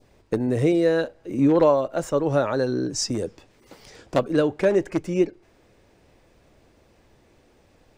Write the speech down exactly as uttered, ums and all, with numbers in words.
إن هي يرى أثرها على الثياب. طب لو كانت كتير